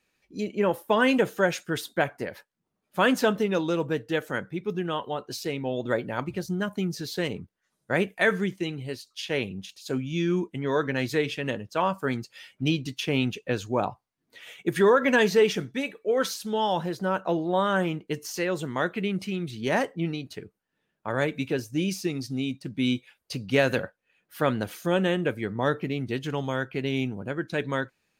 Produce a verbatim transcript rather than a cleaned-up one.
you, you know, find a fresh perspective. Find something a little bit different. People do not want the same old right now because nothing's the same, right? Everything has changed. So you and your organization and its offerings need to change as well. If your organization, big or small, has not aligned its sales and marketing teams yet, you need to, all right? Because these things need to be together from the front end of your marketing, digital marketing, whatever type of marketing,